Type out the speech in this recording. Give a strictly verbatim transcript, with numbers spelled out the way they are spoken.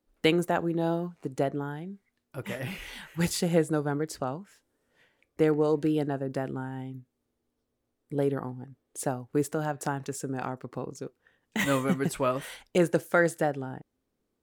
things that we know, the deadline. Okay. Which is November twelfth. There will be another deadline later on. So we still have time to submit our proposal. November twelfth is the first deadline.